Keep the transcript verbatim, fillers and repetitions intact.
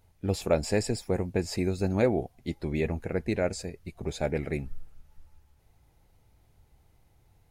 Los franceses fueron vencidos de nuevo y tuvieron que retirarse y cruzar el Rin.